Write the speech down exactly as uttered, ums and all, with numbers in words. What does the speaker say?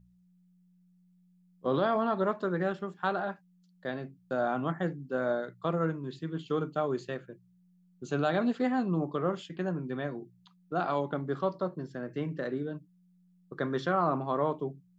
والله وانا جربت قبل كده اشوف حلقه كانت آه، عن واحد آه، قرر انه يسيب الشغل بتاعه ويسافر. بس اللي عجبني فيها انه ما قررش كده من دماغه. لا، هو كان بيخطط من سنتين تقريبا، وكان بيشتغل على مهاراته،